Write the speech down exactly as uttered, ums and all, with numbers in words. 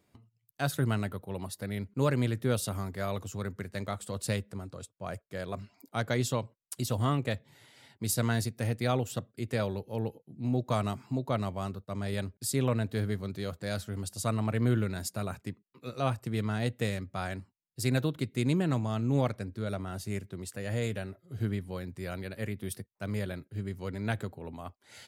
S-ryhmän näkökulmasta, niin Nuori Mieli työssä -hanke alkoi suurin piirtein kaksituhattaseitsemäntoista paikkeilla. Aika iso, iso hanke, missä mä en sitten heti alussa itse ollut, ollut mukana, mukana, vaan tota meidän silloinen työhyvinvointijohtaja S-ryhmästä Sanna-Mari Myllynen sitä lähti, lähti viemään eteenpäin. Ja siinä tutkittiin nimenomaan nuorten työelämään siirtymistä ja heidän hyvinvointiaan ja erityisesti tätä mielen hyvinvoinnin näkökulmaa.